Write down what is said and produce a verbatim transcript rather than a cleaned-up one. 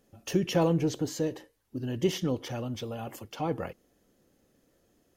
Two challenges per set, with an additional challenge allowed for tie-break.